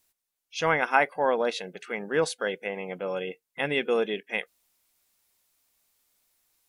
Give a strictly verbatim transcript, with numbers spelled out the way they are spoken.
showing a high correlation between real spray painting ability and the ability to paint.